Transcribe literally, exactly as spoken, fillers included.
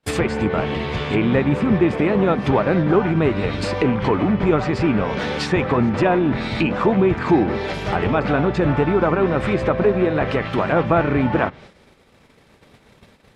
Festival. En la edición de este año actuarán Lori Meyers, El Columpio Asesino, Second Yal y Who Made Who. Además, la noche anterior habrá una fiesta previa en la que actuará Barry Brown.